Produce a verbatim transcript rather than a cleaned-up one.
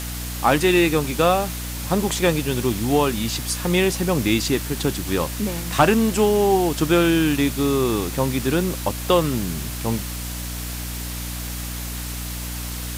알제리의 경기가 한국 시간 기준으로 유월 이십삼일 새벽 네 시에 펼쳐지고요. 네. 다른 조 조별리그 경기들은 어떤 경